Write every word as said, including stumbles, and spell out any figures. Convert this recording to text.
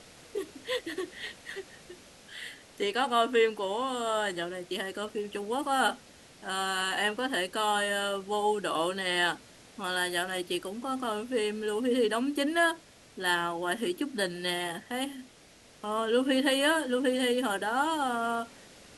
Chị có coi phim của dạo này chị hay coi phim Trung Quốc á. Ờ, em có thể coi ờ, Vô Ưu Độ nè, hoặc là dạo này chị cũng có coi phim Lưu Huy Thi đóng chính á, là Hoài Thị Trúc Đình nè. Thấy ờ, Lưu Huy Thi á, Lưu Huy Thi hồi đó ờ,